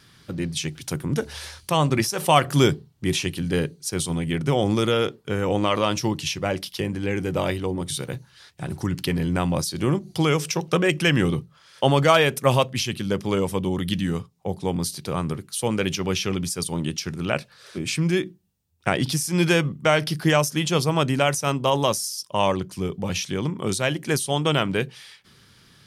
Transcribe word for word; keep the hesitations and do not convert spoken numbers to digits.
edecek bir takımdı. Thunder ise farklı bir şekilde sezona girdi. Onlara e, onlardan çoğu kişi, belki kendileri de dahil olmak üzere, yani kulüp genelinden bahsediyorum, playoff çok da beklemiyordu. Ama gayet rahat bir şekilde playoff'a doğru gidiyor Oklahoma City Thunder. Son derece başarılı bir sezon geçirdiler. Şimdi yani ikisini de belki kıyaslayacağız ama dilersen Dallas ağırlıklı başlayalım. Özellikle son dönemde